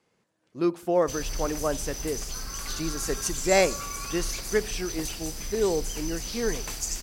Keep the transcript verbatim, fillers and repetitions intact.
Luke four, verse twenty-one said this. Jesus said, today, this scripture is fulfilled in your hearing.